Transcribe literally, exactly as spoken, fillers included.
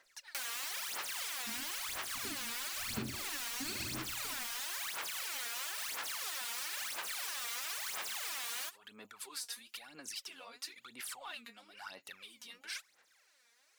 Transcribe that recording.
Wurde mir bewusst, wie gerne sich die Leute über die Voreingenommenheit der Medien beschweren.